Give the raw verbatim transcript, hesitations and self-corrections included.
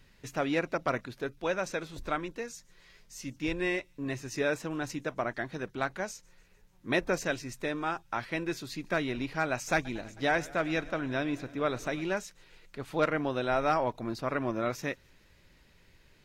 Está abierta para que usted pueda hacer sus trámites. Si tiene necesidad de hacer una cita para canje de placas, métase al sistema, agende su cita y elija Las Águilas. Ya está abierta la unidad administrativa Las Águilas, que fue remodelada o comenzó a remodelarse